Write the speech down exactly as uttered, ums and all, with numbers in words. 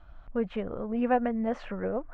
Would you leave him in this room?